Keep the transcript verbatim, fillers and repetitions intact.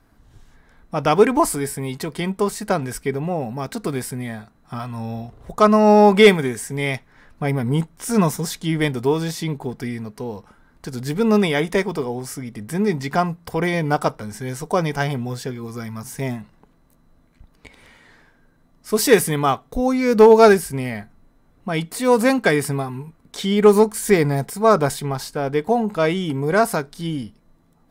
まあ、ダブルボスですね、一応検討してたんですけども、まあちょっとですね、あの、他のゲームでですね、まあ今みっつの組織イベント同時進行というのと、ちょっと自分のね、やりたいことが多すぎて、全然時間取れなかったんですね。そこはね、大変申し訳ございません。そしてですね、まあこういう動画ですね、まあ一応前回ですね、まあ黄色属性のやつは出しました。で、今回紫、